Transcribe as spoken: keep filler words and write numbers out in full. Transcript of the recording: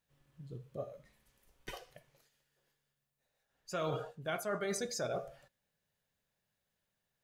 There's a bug. Okay. So that's our basic setup.